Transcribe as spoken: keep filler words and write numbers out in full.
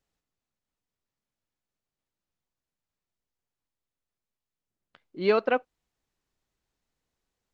E outra